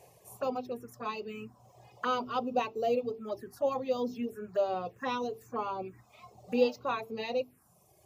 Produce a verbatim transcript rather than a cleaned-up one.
so much for subscribing. Um, I'll be back later with more tutorials using the palettes from B H Cosmetics.